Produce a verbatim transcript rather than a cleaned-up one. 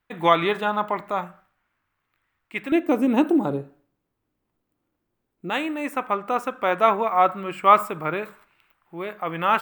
ग्वालियर जाना पड़ता है। कितने कजिन हैं तुम्हारे? नई नई सफलता से पैदा हुआ आत्मविश्वास से भरे हुए अविनाश